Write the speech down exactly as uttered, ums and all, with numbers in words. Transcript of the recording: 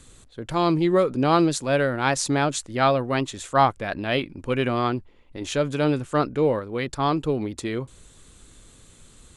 So Tom, he wrote the anonymous letter, and I smouched the yaller wench's frock that night and put it on and shoved it under the front door the way Tom told me to.